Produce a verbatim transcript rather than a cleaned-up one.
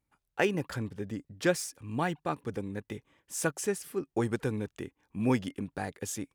ꯑꯩꯅ ꯈꯟꯕꯗꯗꯤ ꯖꯁ ꯃꯥꯏꯄꯥꯛꯄꯗꯪ ꯅꯠꯇꯦ ꯁꯛꯁꯦꯁꯐꯨꯜ ꯑꯣꯏꯕꯇꯪ ꯅꯠꯇꯦ ꯃꯣꯏꯒꯤ ꯏꯝꯄꯦꯛ ꯑꯁꯤ